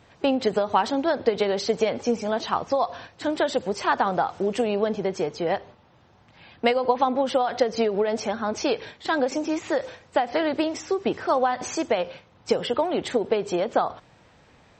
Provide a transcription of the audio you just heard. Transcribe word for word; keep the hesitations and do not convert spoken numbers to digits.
并指责华盛顿对这个事件进行了炒作，称这是不恰当的，无助于问题的解决。美国国防部说，这具无人潜航器上个星期四在菲律宾苏比克湾西北九十公里处被劫走。